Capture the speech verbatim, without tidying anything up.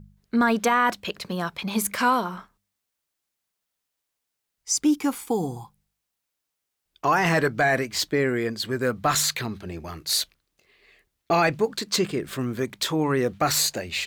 My dad picked me up in his car. Speaker four. I had a bad experience with a bus company once. I booked a ticket from Victoria bus station